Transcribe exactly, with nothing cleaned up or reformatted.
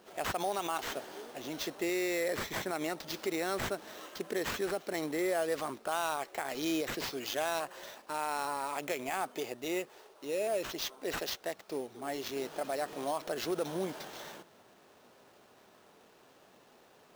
essa mão na massa, a gente ter esse ensinamento de criança que precisa aprender a levantar, a cair, a se sujar, a, a ganhar, a perder. E é esse, esse aspecto mais de trabalhar com horta ajuda muito.